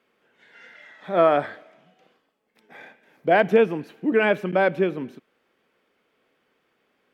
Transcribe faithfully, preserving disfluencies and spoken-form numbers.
Uh, baptisms. We're going to have some baptisms.